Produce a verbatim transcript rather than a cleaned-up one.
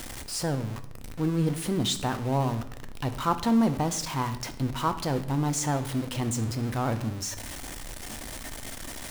So, when we had finished that wall, I popped on my best hat and popped out by myself into Kensington Gardens.